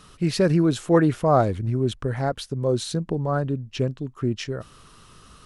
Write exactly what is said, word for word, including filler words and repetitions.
He said he was forty-five, and he was perhaps the most simple-minded, gentle creature